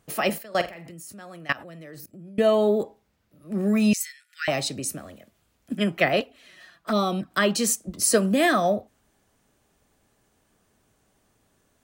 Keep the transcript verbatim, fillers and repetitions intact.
if I feel like I've been smelling that when there's no reason why I should be smelling it. Okay. Um, I just, so now